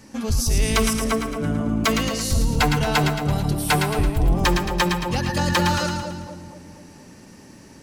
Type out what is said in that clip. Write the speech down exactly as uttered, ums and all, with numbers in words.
Você não mensura o quanto foi bom. E a cada